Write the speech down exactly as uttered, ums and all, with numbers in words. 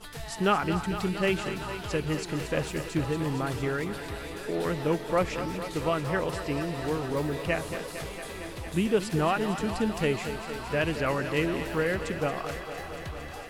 "Not into temptation," said his confessor to him in my hearing, for, though Prussian, the von Harrelsteins were Roman Catholic. "Lead us not into temptation," that is our daily prayer to God.